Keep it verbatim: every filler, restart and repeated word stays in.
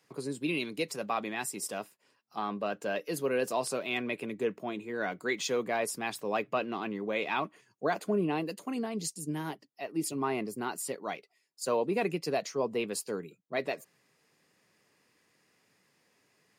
Because we didn't even get to the Bobby Massey stuff. Um, but uh, is what it is. Also, Ann making a good point here. Uh, great show, guys. Smash the like button on your way out. We're at twenty-nine. That twenty-nine just does not, at least on my end, does not sit right. So we got to get to that Terrell Davis thirty, right? That